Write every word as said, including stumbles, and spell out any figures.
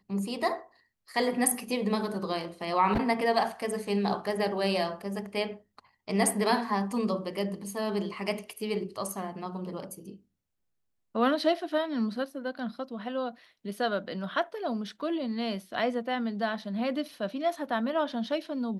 مفيدة، خلت ناس كتير دماغها تتغير. فلو عملنا كده بقى في كذا فيلم او كذا رواية او كذا كتاب، الناس دماغها تنضف بجد بسبب الحاجات الكتير اللي بتأثر على دماغهم دلوقتي دي. هو انا شايفة فعلا المسلسل ده كان خطوة حلوة، لسبب انه حتى لو مش كل الناس عايزة تعمل ده عشان هادف، ففي ناس هتعمله عشان شايفة انه